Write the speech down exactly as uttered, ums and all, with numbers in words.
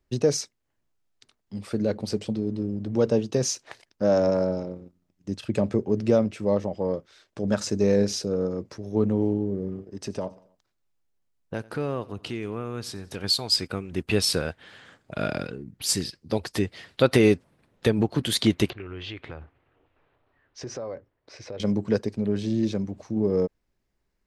vitesse. On fait de la conception de, de, de boîtes à vitesse. Euh, des trucs un peu haut de gamme, tu vois, genre euh, pour Mercedes, euh, pour Renault, euh, et cetera. D'accord, ok, ouais, ouais, c'est intéressant. C'est comme des pièces. Euh, euh, c'est donc t'es, toi, t'es, t'aimes beaucoup tout ce qui est technologique là. C'est ça, ouais. C'est ça. J'aime beaucoup la technologie, j'aime beaucoup.